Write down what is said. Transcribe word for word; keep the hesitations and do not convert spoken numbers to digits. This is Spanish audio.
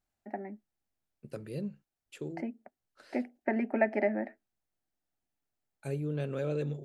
También. ¿También? Chu. Sí. ¿Qué película quieres ver? Hay una nueva de, Mo-